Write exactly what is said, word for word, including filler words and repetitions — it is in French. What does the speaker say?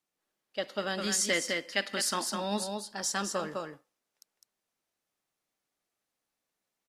quatre-vingt-dix-sept quatre cent onze à Saint-Paul